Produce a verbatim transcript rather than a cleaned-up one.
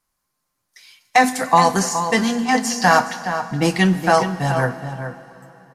After all the spinning had stopped, Megan felt better.